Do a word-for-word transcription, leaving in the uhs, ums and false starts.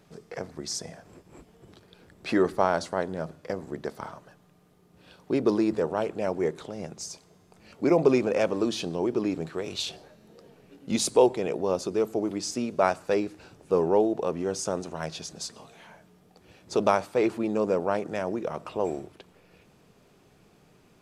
of every sin. Purify us right now of every defilement. We believe that right now we are cleansed. We don't believe in evolution, Lord. We believe in creation. You spoke and it was, so therefore we receive by faith the robe of your Son's righteousness, Lord God. So by faith we know that right now we are clothed